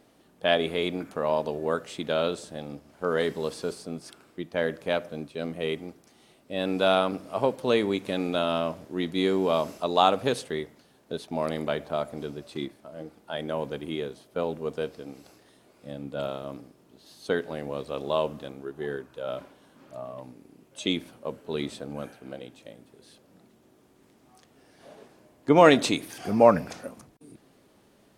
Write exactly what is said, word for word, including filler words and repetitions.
Patty Hayden for all the work she does, and her able assistants, retired Captain Jim Hayden. And um, hopefully we can uh, review uh, a lot of history this morning by talking to the chief. I, I know that he is filled with it, and, and um, certainly was a loved and revered uh, um, chief of police and went through many changes. Good morning, Chief. Good morning.